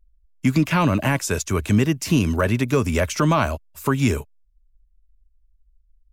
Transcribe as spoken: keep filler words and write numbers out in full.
you can count on access to a committed team ready to go the extra mile for you.